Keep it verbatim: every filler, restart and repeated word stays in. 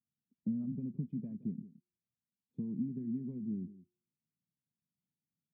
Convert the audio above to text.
and I'm going to put you back in. So either you're going to